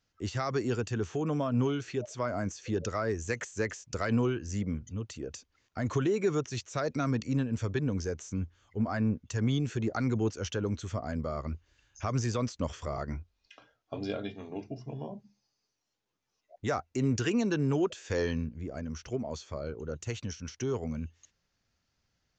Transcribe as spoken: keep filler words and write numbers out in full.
Ich habe Ihre Telefonnummer null vier zwei eins vier drei sechs sechs drei null sieben notiert. Ein Kollege wird sich zeitnah mit Ihnen in Verbindung setzen, um einen Termin für die Angebotserstellung zu vereinbaren. Haben Sie sonst noch Fragen? Haben Sie eigentlich eine Notrufnummer? Ja, in dringenden Notfällen wie einem Stromausfall oder technischen Störungen